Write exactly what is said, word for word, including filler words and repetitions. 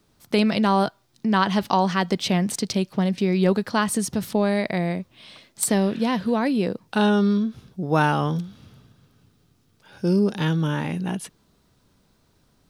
they might not not have all had the chance to take one of your yoga classes before, or so yeah, who are you? Um, well, who am I? That's